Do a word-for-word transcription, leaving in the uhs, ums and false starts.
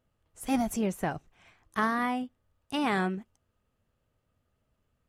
Say that to yourself. I am